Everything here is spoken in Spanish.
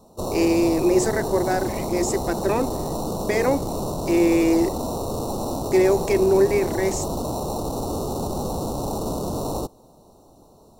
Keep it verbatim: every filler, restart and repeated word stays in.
eh, me hizo recordar ese patrón, pero eh, creo que no le resta